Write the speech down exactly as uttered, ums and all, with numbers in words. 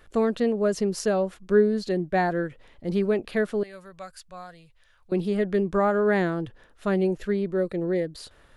Thornton was himself bruised and battered, and he went carefully over Buck's body. When he had been brought around, finding three broken ribs.